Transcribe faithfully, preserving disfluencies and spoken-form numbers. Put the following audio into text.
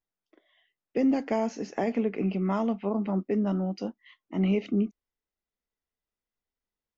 Pindakaas is eigenlijk een gemalen vorm van pindanoten en heeft niets.